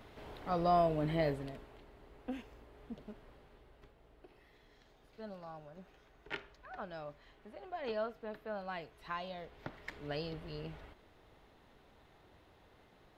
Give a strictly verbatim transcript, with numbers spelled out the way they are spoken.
A long one, hasn't it? It's been a long one. I don't know. Has anybody else been feeling like tired, lazy?